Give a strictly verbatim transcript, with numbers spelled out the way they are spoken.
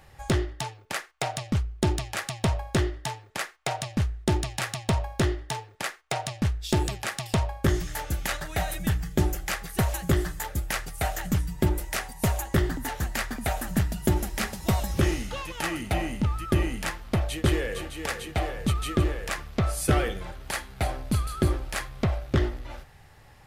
Silent.